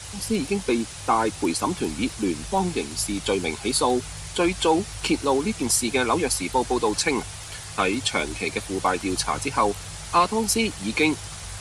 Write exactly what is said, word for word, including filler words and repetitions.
公司已經被大陪審團以聯邦刑事罪名起訴。最早揭露呢件事嘅《紐約時報》報導稱，喺長期嘅腐敗調查之後，亞當斯已經